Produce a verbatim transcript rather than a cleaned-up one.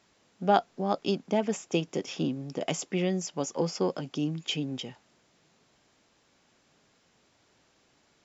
but while it devastated him the experience was also a game changer